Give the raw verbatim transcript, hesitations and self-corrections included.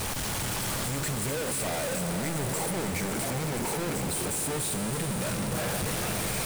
You can verify and re-record your own recordings before submitting them.